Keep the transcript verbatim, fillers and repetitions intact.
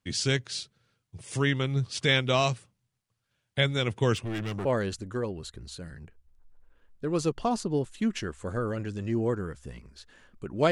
six, Freeman standoff. And then, of course, we remember... As far as the girl was concerned, there was a possible future for her under the new order of things, but White